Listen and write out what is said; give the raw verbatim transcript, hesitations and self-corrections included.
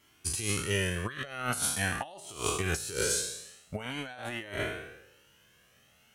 his team in rebounds and also in assists. When you have the uh,